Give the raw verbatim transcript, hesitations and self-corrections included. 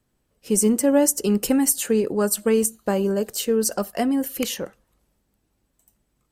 His interest in chemistry was raised by lectures of Emil Fischer.